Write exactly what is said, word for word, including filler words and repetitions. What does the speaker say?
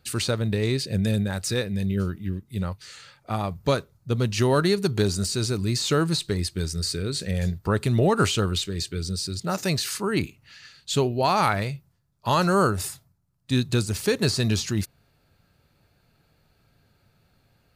for seven days and then that's it. And then you're, you're, you know, uh, but the majority of the businesses, at least service-based businesses and brick and mortar service-based businesses, nothing's free. So why on earth do, does the fitness industry